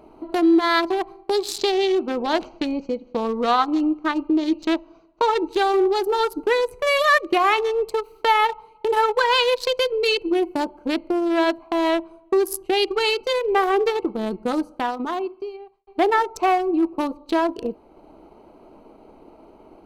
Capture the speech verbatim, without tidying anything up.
The matter, the shaver was fitted for wronging kind nature, for Joan was most briskly a-ganging to fare. In her way she did meet with a clipper of hair, who straightway demanded, where goest thou, my dear? Then I'll tell you, quoth Jug, if